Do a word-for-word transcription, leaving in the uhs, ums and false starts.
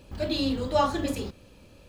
ก็ดีรู้ตัวขึ้นไปสิ